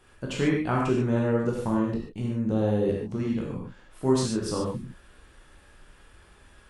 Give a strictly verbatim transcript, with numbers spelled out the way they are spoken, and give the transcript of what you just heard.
A trait after the manner of the find in the Lido forces itself